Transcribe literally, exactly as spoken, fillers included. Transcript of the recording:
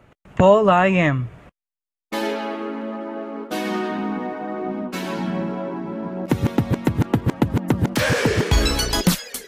Paul I am.